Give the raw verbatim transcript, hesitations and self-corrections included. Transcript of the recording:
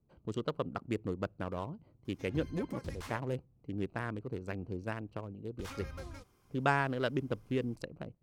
một số tác phẩm đặc biệt nổi bật nào đó thì cái nhuận bút nó sẽ phải cao lên thì người ta mới có thể dành thời gian cho những cái việc dịch. Thứ ba nữa là biên tập viên sẽ phải